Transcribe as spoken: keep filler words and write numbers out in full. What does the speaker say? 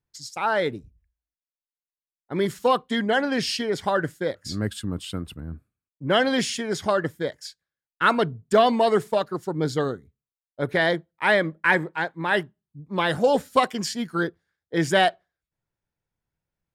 society. I mean, fuck, dude, none of this shit is hard to fix. It makes too much sense, man. None of this shit is hard to fix. I'm a dumb motherfucker from Missouri, okay? I am, I, I my, my whole fucking secret is that